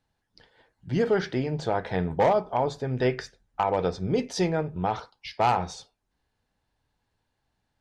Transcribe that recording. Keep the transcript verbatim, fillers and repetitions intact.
Wir verstehen zwar kein Wort aus dem Text, aber das Mitsingen macht Spaß.